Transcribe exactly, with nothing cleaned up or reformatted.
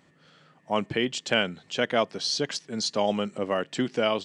On page ten, check out the sixth installment of our two thousand